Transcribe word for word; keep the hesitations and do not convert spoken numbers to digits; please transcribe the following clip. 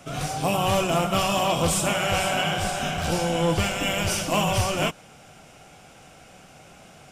حالنا حسین خوبه حال